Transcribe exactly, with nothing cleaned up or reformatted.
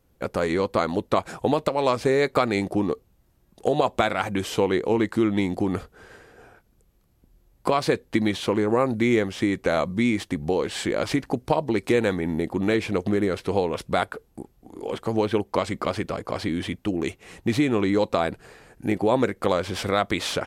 tai jotain, mutta omalla tavallaan se eka niin kuin, oma pärähdys oli, oli kyllä niin kuin kasetti, missä oli Run D M C:tä ja Beastie Boysia. Sitten kun Public Enemyn niin kuin Nation of Millions to Hold Us Back, olisiko voisi ollut kahdeksankymmentäkahdeksan tai kahdeksankymmentäyhdeksän tuli, niin siinä oli jotain niin kuin amerikkalaisessa räpissä